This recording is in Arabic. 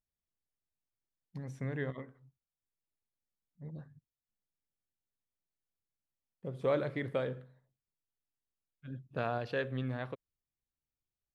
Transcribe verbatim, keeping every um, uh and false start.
السيناريو. طب سؤال أخير طيب، أنت شايف مين هياخد؟